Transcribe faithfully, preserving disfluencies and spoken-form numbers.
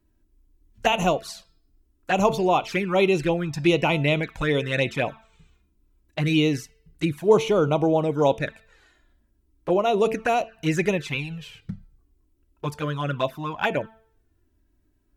That helps. That helps a lot. Shane Wright is going to be a dynamic player in the N H L. And he is the for sure number one overall pick. But when I look at that, is it going to change what's going on in Buffalo? I don't.